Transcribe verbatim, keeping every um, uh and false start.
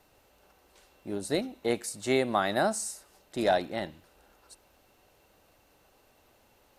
using xj minus tin.